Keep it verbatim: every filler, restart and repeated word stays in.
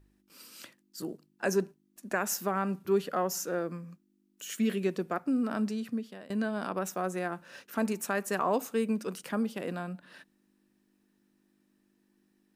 So, also das waren durchaus ähm, schwierige Debatten, an die ich mich erinnere, aber es war sehr, ich fand die Zeit sehr aufregend und ich kann mich erinnern,